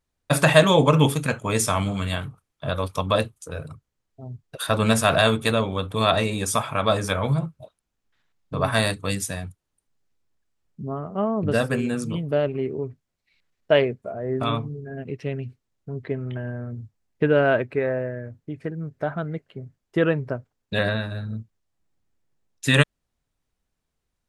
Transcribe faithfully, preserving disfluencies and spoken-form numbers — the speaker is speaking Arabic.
افتح حلوه وبرضه فكره كويسه عموما يعني. آه، لو اتطبقت، آه، آه. خدوا الناس على القهوه كده وودوها اي صحراء بقى يزرعوها، تبقى مم. حاجه كويسه يعني. ما اه ده بس بالنسبه. مين بقى اللي يقول؟ طيب اه. عايزين آه، ايه تاني؟ ممكن آه، كده ك... في فيلم بتاع احمد مكي، طير انت. آه،